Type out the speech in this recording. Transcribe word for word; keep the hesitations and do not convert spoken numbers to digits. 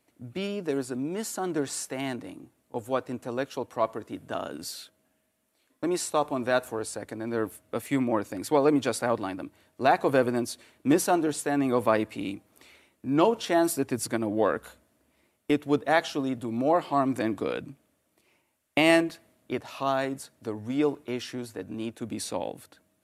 B, there is a misunderstanding of what intellectual property does. Let me stop on that for a second, and there are a few more things. Well, let me just outline them. Lack of evidence, misunderstanding of I P, no chance that it's going to work. It would actually do more harm than good, and it hides the real issues that need to be solved.